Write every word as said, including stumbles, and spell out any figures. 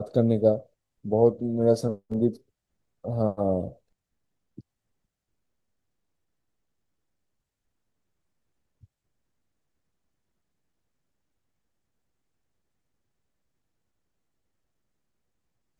बात करने का। बहुत मेरा संगीत। हाँ।